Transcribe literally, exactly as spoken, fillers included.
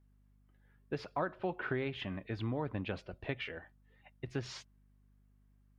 This artful creation is more than just a picture, it's a